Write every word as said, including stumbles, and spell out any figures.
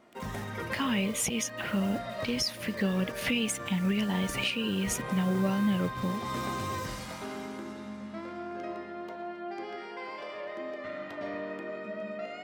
Kyle sees her disfigured face and realizes she is now vulnerable.